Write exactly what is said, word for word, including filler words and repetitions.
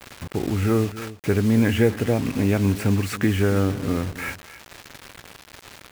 použil termín, že teda Jan Lucemburský, že